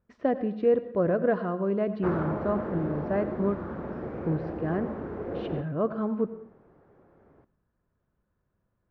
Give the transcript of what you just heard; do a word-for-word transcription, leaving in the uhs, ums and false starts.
सातीचेर परग्रहावयल्या जिवांचो हल्लो जायत म्हूण हुस्क्यान शेळो घाम फुट्टा.